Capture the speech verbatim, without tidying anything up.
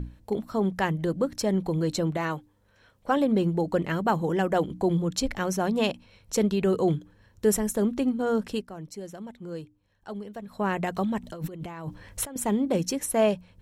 cũng không cản được bước chân của người trồng đào. Khoác lên mình bộ quần áo bảo hộ lao động cùng một chiếc áo gió nhẹ, chân đi đôi ủng. Từ sáng sớm tinh mơ khi còn chưa rõ mặt người, ông Nguyễn Văn Khoa đã có mặt ở vườn đào, săm sắn đẩy chiếc xe